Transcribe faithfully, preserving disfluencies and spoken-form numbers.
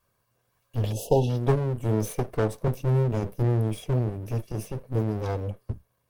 Il s'agit donc d'une séquence continue de diminution du déficit nominal.